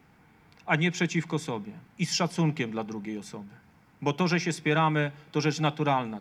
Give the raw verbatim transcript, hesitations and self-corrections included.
a nie przeciwko sobie i z szacunkiem dla drugiej osoby. Bo to, że się spieramy, to rzecz naturalna.